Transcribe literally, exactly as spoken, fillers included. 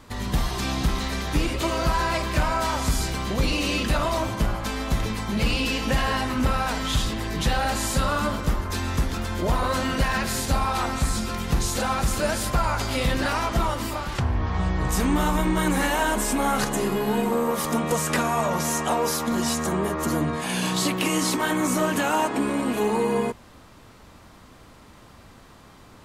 People like us, we don't need that much, just someone that starts, starts the spark in our bonfire. Und immer wenn mein Herz nach dir ruft und das Chaos ausbricht in mir drin, schicke ich meine Soldaten los.